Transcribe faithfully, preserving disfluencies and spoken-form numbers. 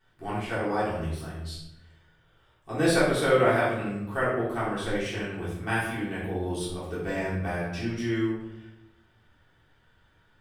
want to shed a light on these things. On this episode, I have an incredible conversation with Matthew Nichols of the band Bad Juju.